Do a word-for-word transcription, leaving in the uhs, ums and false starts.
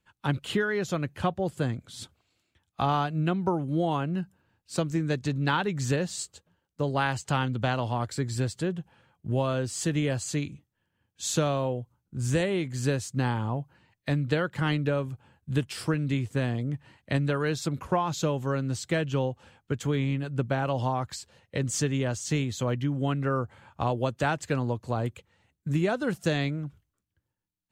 I'm curious on a couple things. Uh, number one, something that did not exist the last time the Battlehawks existed was City S C. So they exist now, and they're kind of the trendy thing, and there is some crossover in the schedule between the Battlehawks and City S C. So I do wonder uh, what that's going to look like. The other thing,